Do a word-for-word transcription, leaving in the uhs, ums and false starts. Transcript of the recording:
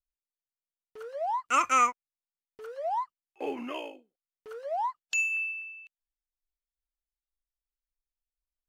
Uh-oh. Oh, no.